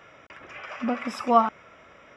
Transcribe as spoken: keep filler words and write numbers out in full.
Bucket squat.